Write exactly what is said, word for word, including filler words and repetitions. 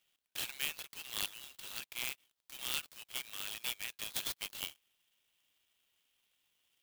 دھرمیندر کو معلوم تھا کہ کمار کو بھی مالنی میں دلچسپی تھی۔